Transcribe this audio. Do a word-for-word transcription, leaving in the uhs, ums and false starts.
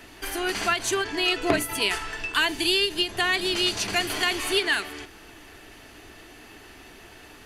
Почетные гости. Андрей Витальевич Константинов.